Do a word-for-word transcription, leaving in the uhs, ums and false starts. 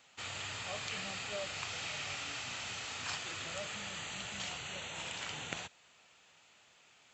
आपके यहाँ पे